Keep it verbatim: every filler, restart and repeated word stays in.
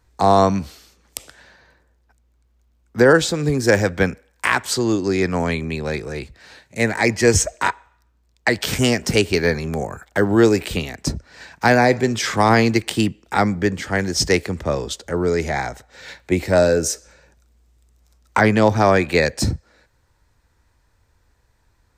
Um, there are some things that have been absolutely annoying me lately, and I just, I, I can't take it anymore. I really can't. And I've been trying to keep, I've been trying to stay composed. I really have, because I know how I get.